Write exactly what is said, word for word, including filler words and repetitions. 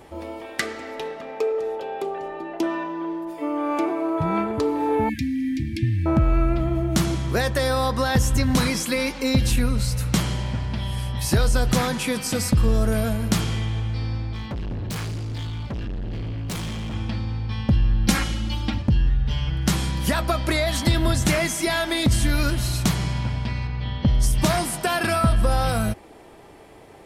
В этой области мыслей и чувств все закончится скоро. Я по-прежнему здесь, я мечусь с полвторого.